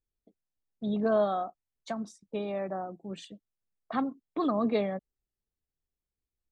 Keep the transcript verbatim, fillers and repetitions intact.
一个 jump scare 的故事，它不能给人